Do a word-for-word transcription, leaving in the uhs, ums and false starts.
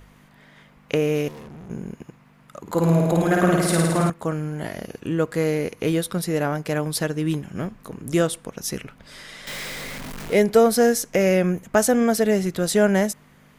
eh, como, como una conexión con, con eh, lo que ellos consideraban que era un ser divino, ¿no? Como Dios, por decirlo. Entonces eh, pasan una serie de situaciones